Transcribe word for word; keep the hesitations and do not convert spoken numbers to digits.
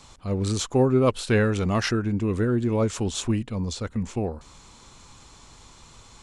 I was escorted upstairs and ushered into a very delightful suite on the second floor.